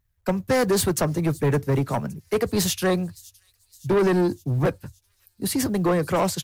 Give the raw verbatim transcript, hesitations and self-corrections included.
Compare this with something you've played with very commonly. Take a piece of string, do a little whip. You see something going across the